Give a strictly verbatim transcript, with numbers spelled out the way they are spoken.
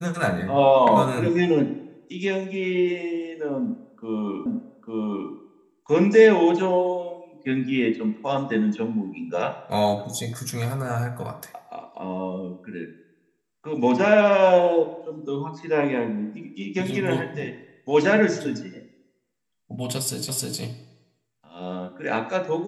아니에요. 어, 이거는 그러면은 이 경기는 그, 그, 건대 오 종 경기에 좀 포함되는 종목인가? 어, 그치. 그 중에 하나 할 것 같아. 아, 어, 그래. 그 모자 좀 더 확실하게 하면, 이, 이 무슨 경기를 할 뭐 때 모자를 쓰지. 모자 쓰지 쓰지. 아, 그래. 아까 도구